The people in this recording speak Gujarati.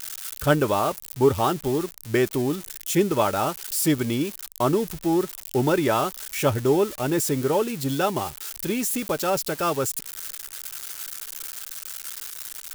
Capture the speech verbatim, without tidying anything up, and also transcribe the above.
ખંડવા, બુરહાનપુર, બેતુલ, છિંદવાડા, સિવની, અનૂપપુર, ઉમરિયા, શહડોલ અને સિંગરૌલી જિલ્લામાં ત્રીસથી પચાસ ટકા વસ્તી